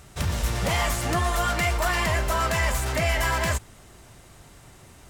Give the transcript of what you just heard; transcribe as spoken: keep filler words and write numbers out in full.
Desnudo mi cuerpo, vestida de